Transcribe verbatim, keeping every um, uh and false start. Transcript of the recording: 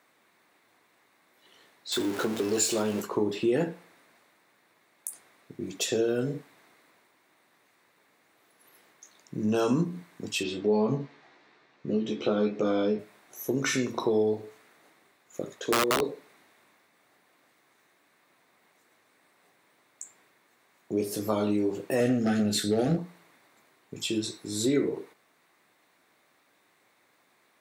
So we'll come to this line of code here, return num, which is one, multiplied by function call factorial with the value of n minus one, which is zero.